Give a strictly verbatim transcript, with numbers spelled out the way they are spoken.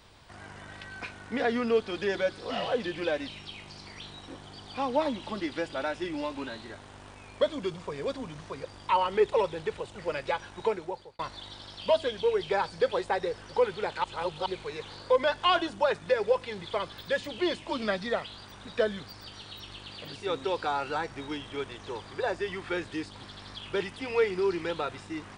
Me and you know today, but why you do like this? How why you can't invest like that? Say you want to go Nigeria? What would they do for you? What would they do for you? Our mates, all of them, they for school for Nigeria. We can't work for fun. Don't say the boy with gas. They for inside there. We can't do like I'll go for you. Oh man, all these boys there working in the farm. They should be in school in Nigeria. I tell you. You see your talk, I like the way you do the talk. You be like say you first day school, but the thing where you don't remember, be say